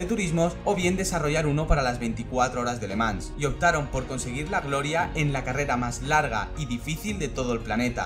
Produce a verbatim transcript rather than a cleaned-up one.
de turismos o bien desarrollar uno para las veinticuatro horas de Le Mans, y optaron por conseguir la gloria en la carrera más larga y difícil de todo el planeta.